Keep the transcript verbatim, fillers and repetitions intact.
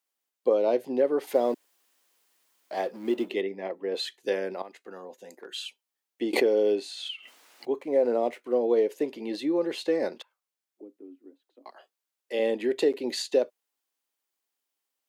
but I've never found at mitigating that risk than entrepreneurial thinkers. Because looking at an entrepreneurial way of thinking is you understand what those risks are. And you're taking steps